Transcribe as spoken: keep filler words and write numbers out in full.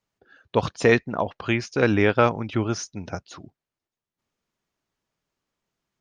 Doch zählten auch Priester, Lehrer und Juristen dazu.